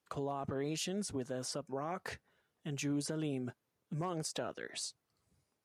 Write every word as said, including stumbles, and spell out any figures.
Collaborations with Aesop Rock and Jerusalem, amongst others.